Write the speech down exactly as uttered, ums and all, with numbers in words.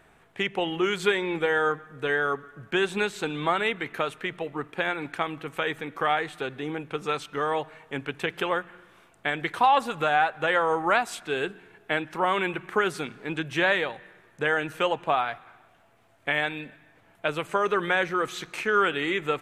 people losing their, their business and money because people repent and come to faith in Christ, a demon-possessed girl in particular. And because of that, they are arrested and thrown into prison, into jail there in Philippi. And as a further measure of security, the